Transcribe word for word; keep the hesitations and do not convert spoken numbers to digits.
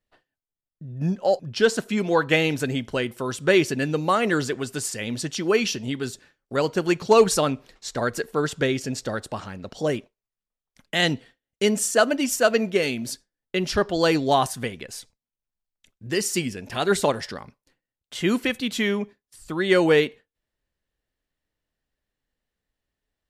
just a few more games than he played first base. And in the minors, it was the same situation. He was relatively close on starts at first base and starts behind the plate. And in seventy-seven games in triple A Las Vegas, this season, Tyler Soderstrom, two fifty-two, three oh eight,